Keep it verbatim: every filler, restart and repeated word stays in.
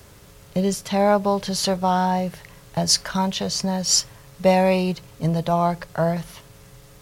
It is terrible to survive as consciousness buried in the dark earth.